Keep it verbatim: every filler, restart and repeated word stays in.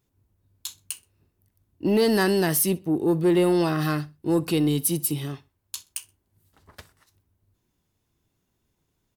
Nne na nna sipụ obere nwa ha nwoke n'etiti ha.